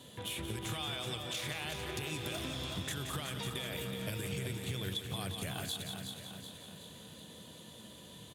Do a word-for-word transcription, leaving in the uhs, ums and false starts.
The trial of Chad Daybell, True Crime Today, and the Hidden Killers podcast.